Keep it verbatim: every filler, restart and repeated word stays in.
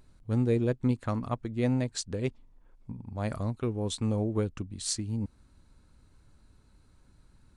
When they let me come up again next day, my uncle was nowhere to be seen.